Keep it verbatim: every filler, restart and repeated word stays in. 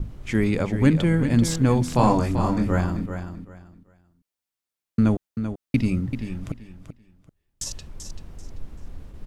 of winter and snow falling on the ground, and the waiting